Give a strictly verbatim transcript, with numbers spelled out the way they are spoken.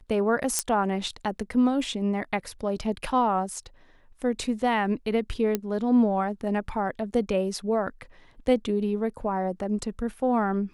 They were astonished at the commotion their exploit had caused, for to them it appeared little more than a part of the day's work that duty required them to perform.